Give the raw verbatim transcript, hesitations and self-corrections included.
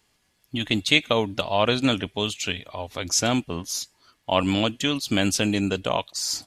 You can check out the original repository of examples or modules mentioned in the docs.